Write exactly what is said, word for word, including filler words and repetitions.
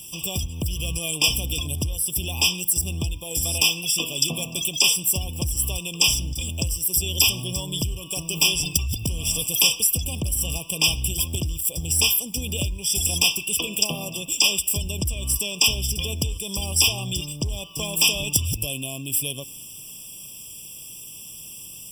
Wieder nur ein Wackergegner. Du hast so viele Anglitz, mein Moneyball war dein Englischlehrer. You got big ambition, sag, was ist deine Mission? Es ist, als wäre es dunkel, homie, you don't got the vision. Durch What the fuck, bist du kein besserer Kanake? Ich beliefe mich selbst und du in die englische Grammatik. Ich bin gerade echt von deinem Text enttäuscht. Du der Gig im Maus, Army, Rap auf Deutsch, deine Army-Flavor.